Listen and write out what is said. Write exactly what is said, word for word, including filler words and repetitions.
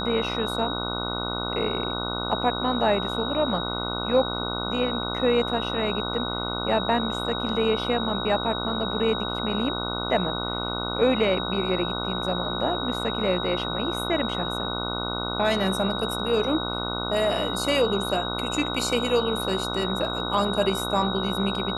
yaşıyorsam e, apartman dairesi olur ama yok diyelim köye taşraya gittim. Ya ben müstakilde yaşayamam, bir apartmanda buraya dikmeliyim demem. Öyle bir yere gittiğim zaman da müstakil evde yaşamayı isterim şahsen. Aynen, sana katılıyorum. Ee, şey olursa, küçük bir şehir olursa, işte mesela Ankara, İstanbul, İzmir gibi